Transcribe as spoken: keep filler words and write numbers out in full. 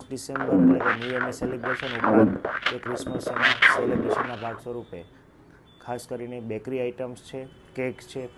December એટલે કે new યરની celebration ઉપરાંત એ ક્રિસમસ એના સેલિબ્રેશનના ભાગ સ્વરૂપે ખાસ કરીને બેકરી આઇટમ્સ છે, કેક છે,